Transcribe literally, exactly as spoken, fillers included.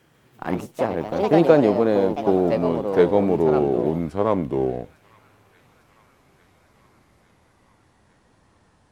안 짓지 않을까요? 그러니까 요번에 또 뭐 대검으로 온 사람도